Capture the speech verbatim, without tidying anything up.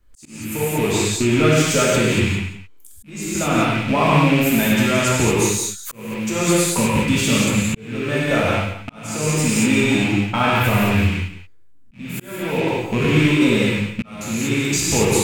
Focus relaunch strategy. This plan wan move Nigerian sports from just competition to developmental and something wey go add value. The framework really aim na to make sports